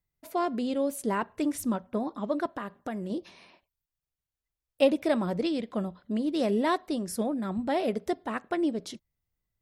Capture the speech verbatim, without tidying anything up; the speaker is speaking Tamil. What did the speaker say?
சோஃபா, பீரோ, ஸ்லாப் திங்ஸ் மட்டும் அவங்க பேக் பண்ணி எடுக்கிற மாதிரி இருக்கணும். மீதி எல்லா திங்ஸும் நம்ம எடுத்து பேக் பண்ணி வச்சு